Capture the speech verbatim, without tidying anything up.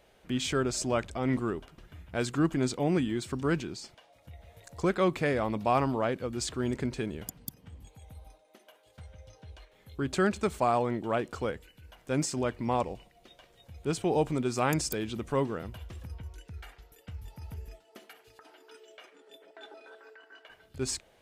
Be sure to select Ungroup, as grouping is only used for bridges. Click OK on the bottom right of the screen to continue. Return to the file and right-click, then select Model. This will open the design stage of the program. This